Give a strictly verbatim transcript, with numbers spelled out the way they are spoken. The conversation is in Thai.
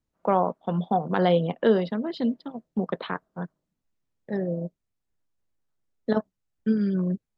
กรอบหอมๆอะไรอย่างเงี้ยเออฉันว่าฉันชอบหมูกระทะนะเออแล้วอืม